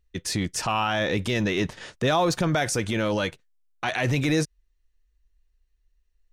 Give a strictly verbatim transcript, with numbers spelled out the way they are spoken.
to tie again. They it, they always come back. It's like, you know, like I, I think it is